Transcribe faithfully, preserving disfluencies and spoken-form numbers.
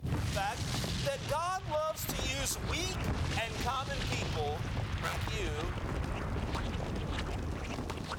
The fact that God loves to use weak and common people like you